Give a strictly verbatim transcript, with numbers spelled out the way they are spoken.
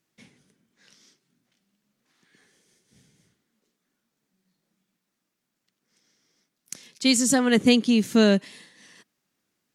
Jesus, I want to thank you for